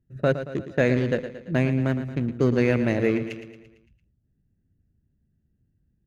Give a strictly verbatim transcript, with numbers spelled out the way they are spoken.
first child nine months into their marriage.